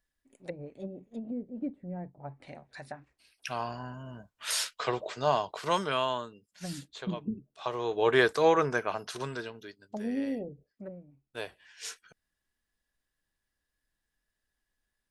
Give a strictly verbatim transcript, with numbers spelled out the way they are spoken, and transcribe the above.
네, 이, 이게, 이게 중요할 것 같아요, 가장. 아, 그렇구나. 그러면 네. 제가 바로 머리에 떠오른 데가 한 두 군데 정도 있는데, 오, 네. 네.